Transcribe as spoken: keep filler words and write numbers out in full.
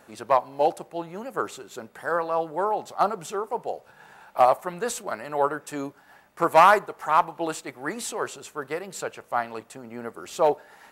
He's about multiple universes and parallel worlds, unobservable uh, from this one, in order to provide the probabilistic resources for getting such a finely tuned universe. So